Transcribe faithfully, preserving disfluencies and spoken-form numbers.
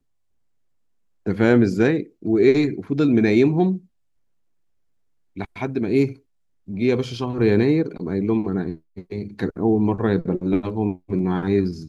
انت فاهم ازاي؟ وايه، وفضل منايمهم لحد ما ايه، جه يا باشا شهر يناير، قام قايل لهم انا ايه، كان اول مره يبلغهم انه عايز